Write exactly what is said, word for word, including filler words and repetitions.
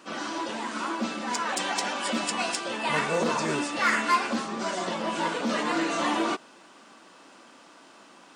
Молодец.